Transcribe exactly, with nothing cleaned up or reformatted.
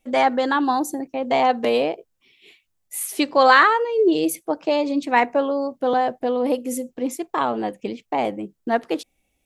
ideia B na mão, sendo que a ideia B ficou lá no início, porque a gente vai pelo, pela, pelo requisito principal, né, do que eles pedem. Não é porque